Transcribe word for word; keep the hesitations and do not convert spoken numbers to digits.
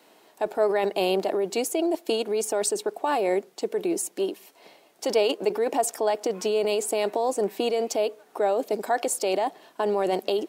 a program aimed at reducing the feed resources required to produce beef. To date, the group has collected D N A samples and feed intake, growth, and carcass data on more than eight